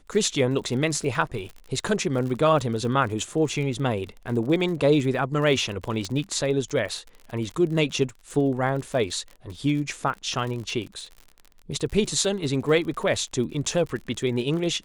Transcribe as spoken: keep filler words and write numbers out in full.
Christian looks immensely happy. His countrymen regard him as a man whose fortune is made, and the women gaze with admiration upon his neat sailor's dress, and his good-natured, full, round face, and huge, fat, shining cheeks. Mister Peterson is in great request to interpret between the English